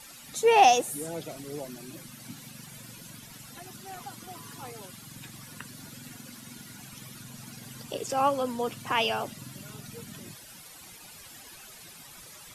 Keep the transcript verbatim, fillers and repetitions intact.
Tris. Yeah, I got a new one then. It's all a mud pile.